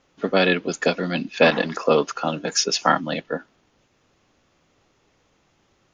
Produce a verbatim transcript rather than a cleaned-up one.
provided with government-fed and clothed convicts as farm labour.